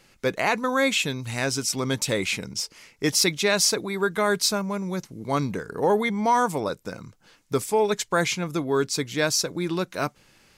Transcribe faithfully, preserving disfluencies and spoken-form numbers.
But admiration has its limitations. It suggests that we regard someone with wonder, or we marvel at them. The full expression of the word suggests that we look up